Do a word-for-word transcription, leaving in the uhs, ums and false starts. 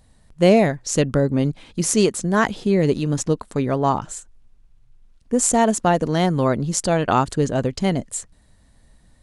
"There," said Bergman, "you see it's not here that you must look for your loss." This satisfied the landlord, and he started off to his other tenants.